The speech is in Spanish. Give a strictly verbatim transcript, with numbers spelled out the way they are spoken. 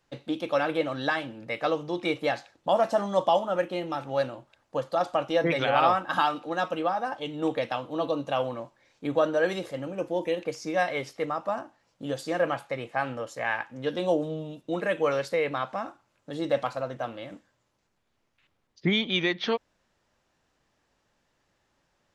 pique con alguien online de Call of Duty y decías, vamos a echar uno para uno a ver quién es más bueno. Pues todas las partidas sí, te claro. llevaban a una privada en Nuketown, uno contra uno. Y cuando lo vi dije, no me lo puedo creer que siga este mapa y lo sigan remasterizando. O sea, yo tengo un, un recuerdo de este mapa, no sé si te pasará a ti también. Sí, y de hecho...